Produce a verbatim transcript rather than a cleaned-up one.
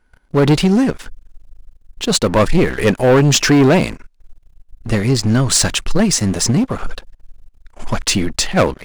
Where did he live? Just above here, in Orange Tree Lane. There is no such place in this neighborhood. What do you tell me?